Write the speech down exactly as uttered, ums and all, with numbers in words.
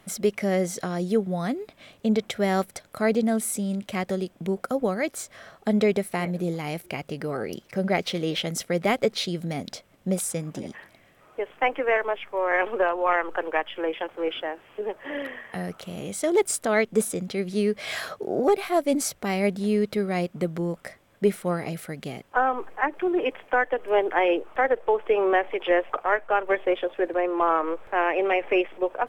It's because uh, you won in the twelfth Cardinal Sin Catholic Book Awards under the Family Life category. Congratulations for that achievement, Miss Cindy. Yes, thank you very much for the warm congratulations wishes. Okay, so let's start this interview. What have inspired you to write the book Before I Forget? Um, actually, it started when I started posting messages, our conversations with my mom uh, in my Facebook